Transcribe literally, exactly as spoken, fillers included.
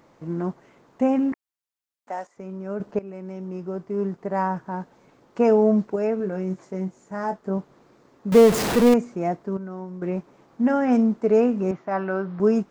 eterno. Ten cuenta, Señor, que el enemigo te ultraja, que un pueblo insensato desprecia tu nombre. No entregues a los buitres